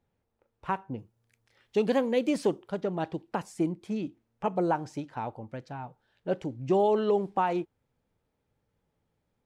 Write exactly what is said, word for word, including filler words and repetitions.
พักหนึ่งจนกระทั่งในที่สุดเขาจะมาถูกตัดสินที่พระบัลลังก์สีขาวของพระเจ้าแล้วถูกโยนลงไป